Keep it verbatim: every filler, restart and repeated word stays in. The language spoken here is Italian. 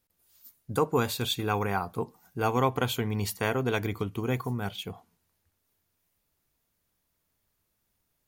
Dopo essersi laureato, lavorò presso il Ministero dell'Agricoltura e Commercio.